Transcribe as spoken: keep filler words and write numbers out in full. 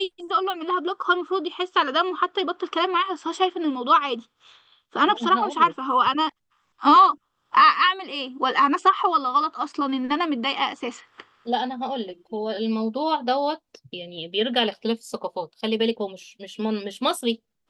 عايزه اقول له اعمل لها بلوك، هو المفروض يحس على دمه حتى يبطل كلام معاها، بس هو شايف ان الموضوع عادي. فانا بصراحه مش عارفه هو انا اه أ- اعمل ايه، ولا انا صح ولا غلط اصلا ان انا متضايقه اساسا. لا انا هقول لك، هو الموضوع دوت يعني بيرجع لاختلاف الثقافات. خلي بالك هو مش مش من مش مصري،